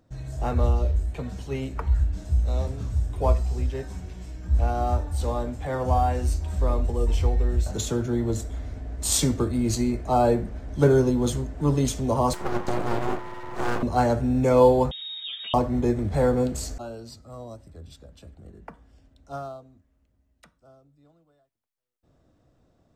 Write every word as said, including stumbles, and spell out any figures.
I'm a complete um, quadriplegic, uh, so I'm paralyzed from below the shoulders. The surgery was super easy. I literally was re released from the hospital. I have no cognitive impairments. As, oh, I think I just got checkmated. Um, um, the only way I